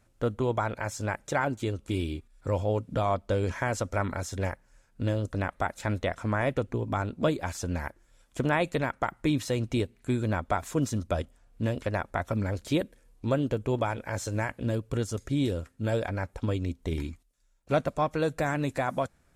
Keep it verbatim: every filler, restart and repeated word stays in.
ទទួលបានអាសនៈច្រើនជាងគេរហូតដល់ទៅห้าสิบห้าអាសនៈនិងគណៈបច្ឆន្ទៈខ្មែរទទួលបានបីអាសនៈចំណែកគណៈបកពីរផ្សេងទៀតគឺគណៈបកហ៊ុនស៊ិនប៉ិចនិងគណៈបកកម្លាំងជាតិមិនទទួលបានអាសនៈនៅព្រឹទ្ធសភានៅអាណត្តិថ្មីនេះទេលទ្ធផលផ្លូវការនៃការបោះ